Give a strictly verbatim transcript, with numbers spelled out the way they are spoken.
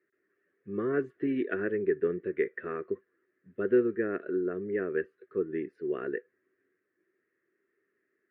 މާޒްތީ އަހަރެންގެ ދޮންތަގެއް ކާކު ބަދަލުގައި ލަމްޔާވެސް ކޮށްލީ ސުވާލެއް